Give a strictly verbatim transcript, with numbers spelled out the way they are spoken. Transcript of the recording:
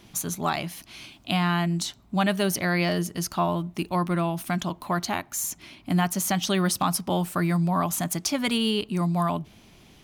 else's life. And one of those areas is called the orbital frontal cortex. And that's essentially responsible for your moral sensitivity, your moral